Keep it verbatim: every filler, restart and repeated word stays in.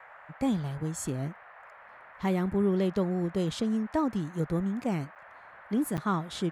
带来威胁。海洋哺乳类动物对声音到底有多敏感？林子浩是